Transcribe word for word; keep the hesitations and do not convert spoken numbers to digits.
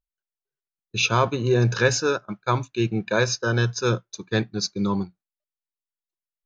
Ich habe Ihr Interesse am Kampf gegen Geisternetze zur Kenntnis genommen.